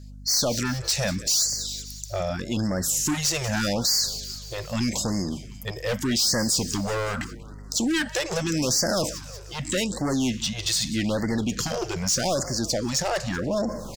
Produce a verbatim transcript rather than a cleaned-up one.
southern temps uh, in my freezing house and unclean in every sense of the word. It's a weird thing living in the South. You'd think, well, you, you just, you're never going to be cold in the South because it's always hot here. Well,